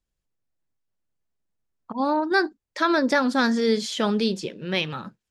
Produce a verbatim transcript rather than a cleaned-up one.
哦，那他们这样算是兄弟姐妹吗？